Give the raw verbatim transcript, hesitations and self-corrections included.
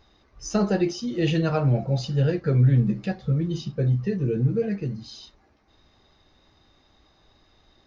Saint-Alexis est généralement considérée comme l'une des quatre municipalités de la Nouvelle-Acadie.